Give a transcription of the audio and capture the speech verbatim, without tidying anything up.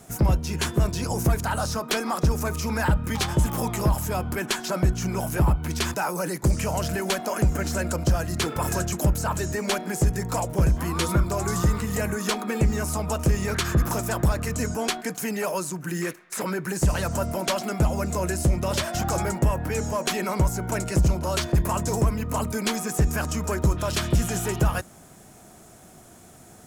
Madi, lundi au five t'as la chapelle, mardi au five tu mets à bitch. Si le procureur fait appel, jamais tu nous reverras bitch. Ah ouais les concurrents je les wet en une punchline comme Jalito. Parfois tu crois observer des mouettes mais c'est des corbeaux albinos. Même dans le yin il y a le yang mais les miens s'en battent les yucks. Ils préfèrent braquer des banques que de finir aux oubliettes. Sur mes blessures y'a pas de bandage, number one dans les sondages. J'suis quand même pas papier, papier, non non c'est pas une question d'âge. Ils parlent de W A M, ils parlent de nous, ils essaient de faire du boycottage. Qu'ils essayent d'arrêter